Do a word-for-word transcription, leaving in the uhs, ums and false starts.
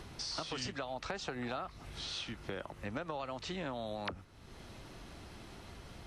Impossible à rentrer celui-là. Super. Et même au ralenti, on...